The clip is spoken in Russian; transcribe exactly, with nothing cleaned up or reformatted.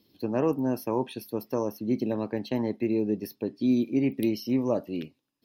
Международное сообщество стало свидетелем окончания периода деспотии и репрессий в Латвии.